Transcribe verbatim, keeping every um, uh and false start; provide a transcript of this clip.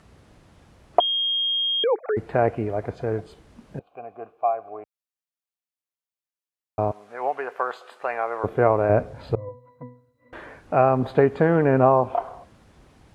tacky. Like I said, it's it's been a good five weeks. Um, it won't be the first thing I've ever failed at. So um, stay tuned, and I'll